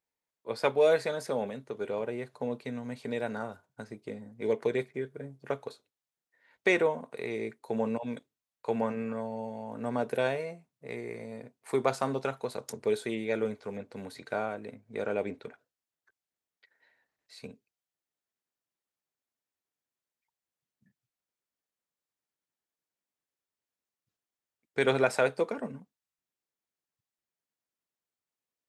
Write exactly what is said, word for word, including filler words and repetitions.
O sea, pudo haber sido en ese momento, pero ahora ya es como que no me genera nada, así que igual podría escribir de otras cosas. Pero, eh, como no me como no no me atrae, eh, fui pasando a otras cosas, pues, por eso llegué a los instrumentos musicales y ahora a la pintura. Sí. ¿Pero la sabes tocar o no?